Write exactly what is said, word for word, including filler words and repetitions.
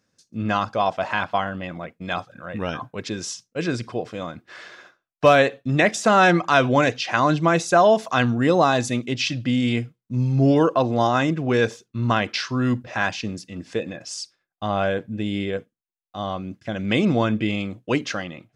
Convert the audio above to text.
knock off a half Ironman like nothing right, right now, which is which is a cool feeling. But next time I want to challenge myself, I'm realizing it should be more aligned with my true passions in fitness. Uh, the um, kind of main one being weight training.